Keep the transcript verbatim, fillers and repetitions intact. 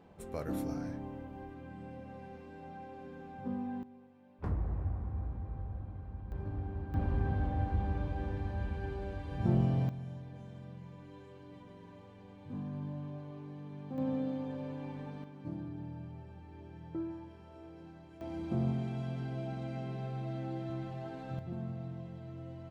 Butterfly.